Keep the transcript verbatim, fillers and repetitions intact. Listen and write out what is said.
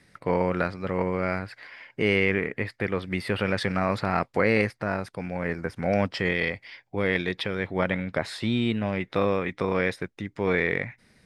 alcohol, las drogas, eh, este, los vicios relacionados a apuestas, como el desmoche o el hecho de jugar en un casino y todo, y todo este tipo